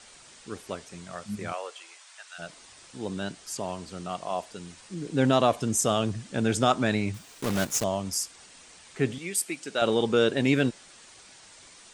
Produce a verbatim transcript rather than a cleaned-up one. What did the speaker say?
reflecting our mm-hmm. theology, and that lament songs are not often they're not often sung, and there's not many lament songs. Could you speak to that a little bit, and even